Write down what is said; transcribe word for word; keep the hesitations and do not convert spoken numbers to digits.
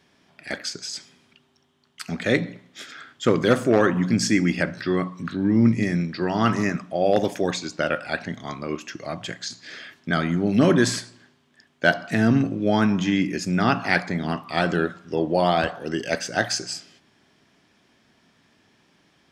axis. Okay? So therefore, you can see we have drew, drawn in, drawn in all the forces that are acting on those two objects. Now you will notice that M one G is not acting on either the y or the x-axis.